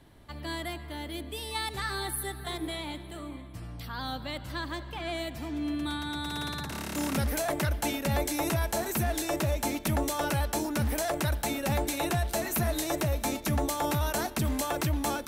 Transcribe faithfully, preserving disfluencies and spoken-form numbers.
कर कर दिया नास तने तू ठावे था के धुम्मा। तू नखरे करती रहेगी रे तेरी सहेली देगी चुम्मा रे। तू नखरे करती रहेगी रे तेरी सहेली देगी चुम्मा रे। चुम्मा चुम्मा